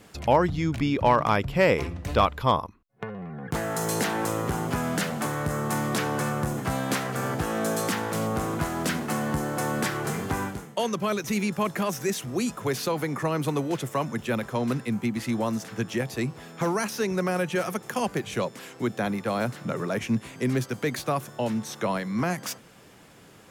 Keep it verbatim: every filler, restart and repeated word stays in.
rubrik dot com. On the Pilot T V podcast this week, we're solving crimes on the waterfront with Jenna Coleman in B B C One's The Jetty, harassing the manager of a carpet shop with Danny Dyer, no relation, in Mister Big Stuff on Sky Max,